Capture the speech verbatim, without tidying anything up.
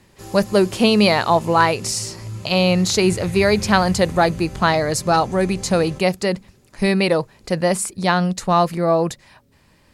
with leukemia of late, and she's a very talented rugby player as well. Ruby Tui gifted her medal to this young twelve-year-old